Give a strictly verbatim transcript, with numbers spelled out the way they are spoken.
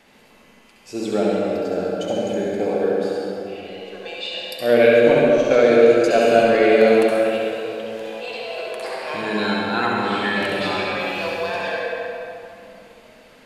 This is running at uh, twenty-three kilohertz. Information. Alright, I just wanted to show you this F M radio. And uh, I don't know.